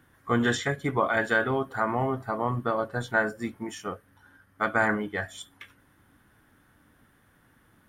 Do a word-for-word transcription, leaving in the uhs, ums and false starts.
گنجشکی با عجله و تمام توان به آتش نزدیک میشد و برمیگشت.